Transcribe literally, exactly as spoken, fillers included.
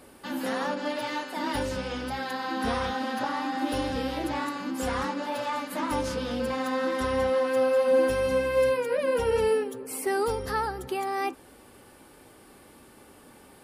सावळ्याचा शेणा गाठी बांधिलेला सावळ्याचा शेणा सौभाग्या